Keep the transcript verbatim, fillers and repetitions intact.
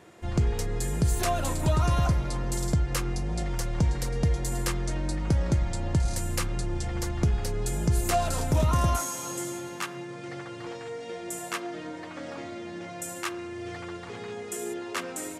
Sono qua. Sono qua.